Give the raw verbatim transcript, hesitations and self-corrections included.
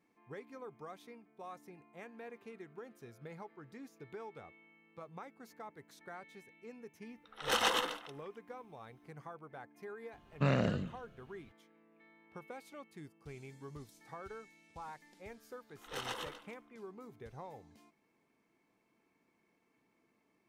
Regular brushing, flossing, and medicated rinses may help reduce the buildup, but microscopic scratches in the teeth and below the gum line can harbor bacteria and make it hard to reach. Professional tooth cleaning removes tartar, plaque, and surface stains that can't be removed at home.